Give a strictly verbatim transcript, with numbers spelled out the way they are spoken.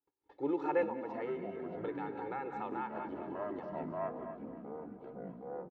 คุณลูกค้าได้ลองไปใช้บริการทางด้านซาวนาหัดหินอย่าง